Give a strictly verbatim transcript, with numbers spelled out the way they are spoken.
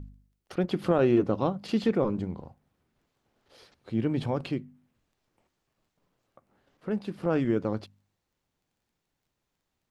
프렌치 프라이에다가 치즈를 얹은 거. 그 이름이 정확히 프렌치 프라이 위에다가 치-